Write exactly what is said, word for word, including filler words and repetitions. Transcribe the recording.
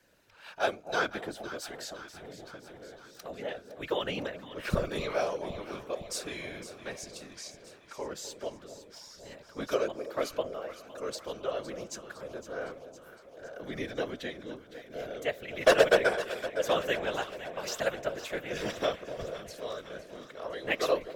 Um, no, because we've got some exciting news. Oh yeah, we got an email. We got an email. We've got two messages. Correspondence. Yeah, we've got a correspondence. Correspondence. We need some kind of. Um, uh, we need another jingle. Um, Definitely need another jingle. That's one thing we're laughing at. I still haven't done the trivia. That's fine. I mean, Next week.